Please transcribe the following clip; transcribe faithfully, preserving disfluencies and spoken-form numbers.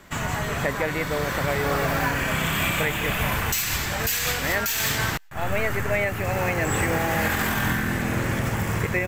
sadyal dito saka yung presyo. Ayan. Ah, mayans, ito mayans yung ano mayans yung ito yung